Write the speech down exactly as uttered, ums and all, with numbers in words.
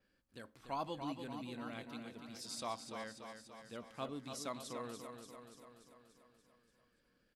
They're probably going to be interacting with a piece of software. There'll probably be some sort of